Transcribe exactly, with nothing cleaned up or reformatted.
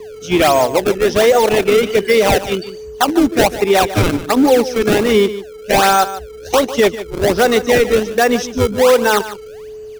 گیراوە وە بە درێژایی ئەو ڕێگەیەی کە پێی هاتین هەموو کافتریاکان هەموو ئەو شوێنانەی کە خەڵکێک ڕۆژانێ تیای دانیشتووە بۆ